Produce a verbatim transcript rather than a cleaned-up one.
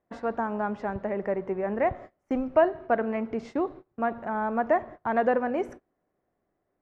ಶಾಶ್ವತ ಅಂಗಾಂಶ ಅಂತ ಹೇಳಿ ಕರಿತೀವಿ. ಅಂದರೆ ಸಿಂಪಲ್ ಪರ್ಮನೆಂಟ್ ಟಿಶ್ಯೂ ಮತ್ತು ಅನದರ್ ಒನ್ ಈಸ್